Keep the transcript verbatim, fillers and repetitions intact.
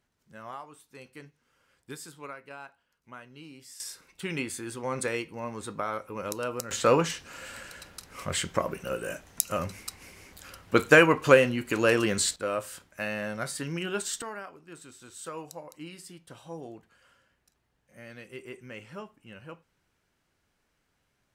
Now I was thinking, this is what I got my niece, two nieces, one's eight, one was about eleven or so-ish. I should probably know that. Um, but they were playing ukulele and stuff, and I said, let's start out with this. This is so hard, easy to hold, and it, it may help, you know, help